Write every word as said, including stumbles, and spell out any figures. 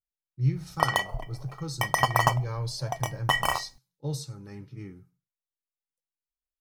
Liu Fang was the cousin of Liu Yao's second empress, also named Liu.